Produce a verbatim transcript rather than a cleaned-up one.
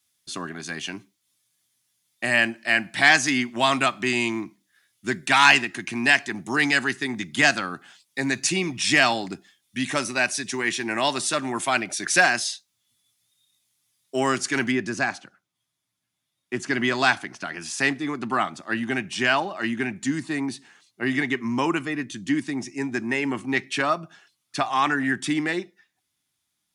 this organization. And, and Pazzi wound up being the guy that could connect and bring everything together. And the team gelled because of that situation. And all of a sudden we're finding success, or it's going to be a disaster. It's going to be a laughingstock. It's the same thing with the Browns. Are you going to gel? Are you going to do things? Are you going to get motivated to do things in the name of Nick Chubb to honor your teammate?